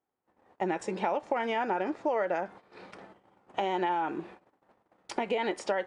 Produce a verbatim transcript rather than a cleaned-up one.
and that's in California, not in Florida. And um, again, it starts